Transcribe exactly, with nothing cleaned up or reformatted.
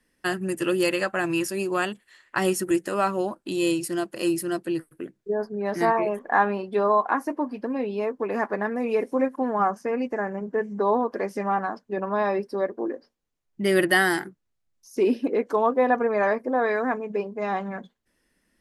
la mitología griega, para mí eso es igual a Jesucristo bajó y hizo una, e hizo una película. Dios mío, Nada que ver. sabes, a mí, yo hace poquito me vi Hércules, apenas me vi Hércules como hace literalmente dos o tres semanas, yo no me había visto Hércules. De verdad. Sí, es como que la primera vez que la veo es a mis veinte años.